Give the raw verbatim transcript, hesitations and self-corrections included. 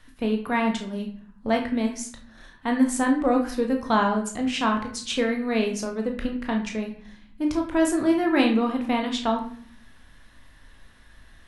fade gradually, like mist, and the sun broke through the clouds and shot its cheering rays over the pink country, until presently the rainbow had vanished all